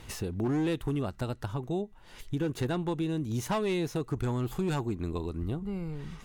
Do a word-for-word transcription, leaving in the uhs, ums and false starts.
있어요. 몰래 돈이 왔다 갔다 하고 이런 재단법인은 이사회에서 그 병원을 소유하고 있는 거거든요. 네.